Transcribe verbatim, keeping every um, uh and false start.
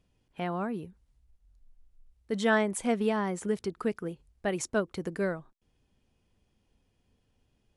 How are you?" The giant's heavy eyes lifted quickly, but he spoke to the girl.